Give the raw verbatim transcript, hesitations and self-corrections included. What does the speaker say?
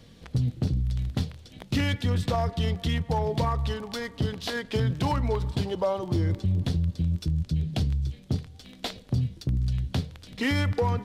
Kick your stocking, keep on walking, wicked chicken, doing most thing about a way. Keep on